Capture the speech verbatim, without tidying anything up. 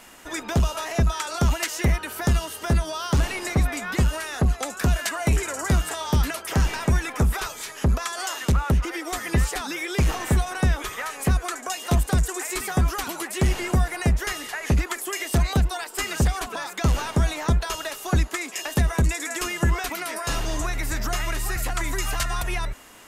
We been by my head by a lot. When this shit hit the fan, don't spend a while. Many niggas be dick round. On cut a grade, he the real tall. No cap, I really can vouch. By a lot, he be working the shop. League league, ho, slow down. Top on the break, don't start till we see something drop. Hooker G, he be working that drizzy. He been tweaking so much, thought I seen the shoulder pop. Let's go, I really hopped out with that fully P. That's that rap nigga, do he remember? When I'm around with Wiggins and Drake with a six hundred free time, I be out.